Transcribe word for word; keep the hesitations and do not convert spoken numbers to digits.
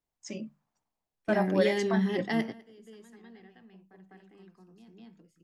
Sí, para Claro, poder y además a- expandirlo. a- de esa manera también parte del conocimiento.